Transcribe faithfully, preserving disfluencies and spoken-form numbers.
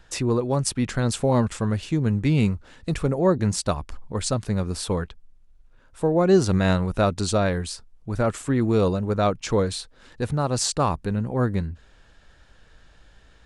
he will at once be transformed from a human being into an organ stop or something of the sort. For what is a man without desires, without free will and without choice, if not a stop in an organ?